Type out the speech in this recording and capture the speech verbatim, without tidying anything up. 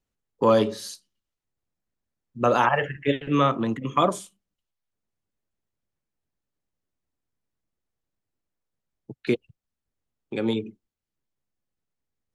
كويس. ببقى عارف الكلمة من كام حرف؟ اوكي. جميل.